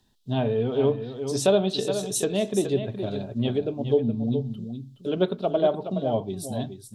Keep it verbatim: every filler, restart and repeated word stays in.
Não, eu, eu, eu, sinceramente, você nem acredita, cara. Minha vida mudou muito. Eu lembro que eu trabalhava com móveis, né?